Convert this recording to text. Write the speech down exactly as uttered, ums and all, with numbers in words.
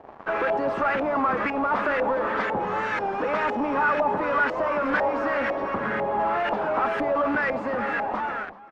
But this right here might be my favorite. They ask me how I feel, I say amazing. I feel amazing.